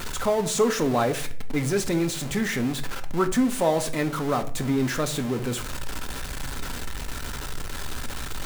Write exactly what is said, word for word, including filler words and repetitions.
called social life, existing institutions, were too false and corrupt to be entrusted with this